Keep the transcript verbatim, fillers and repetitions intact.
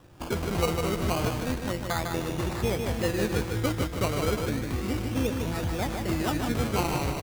This vehicle has left the